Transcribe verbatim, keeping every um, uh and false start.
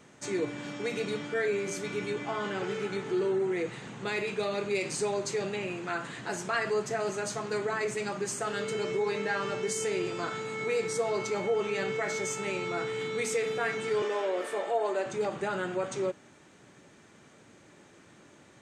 you. We give you praise, we give you honor, we give you glory. Mighty God, we exalt your name. As Bible tells us, from the rising of the sun unto the going down of the same, we exalt your holy and precious name. We say thank you, Lord, for all that you have done and what you have